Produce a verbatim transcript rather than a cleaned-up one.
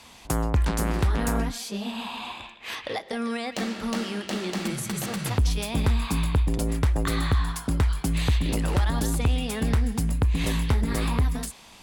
Let the rhythm pull you in. This is so touching. Oh, you know what I'm saying? And I have a